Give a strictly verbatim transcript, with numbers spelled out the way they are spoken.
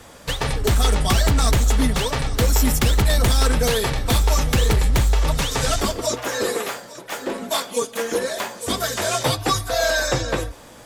उखाड़ पाए ना कुछ भी हो, कोशिश करके हार गए। बापों के अब तेरा बापों के बापों के समय तेरा बापों के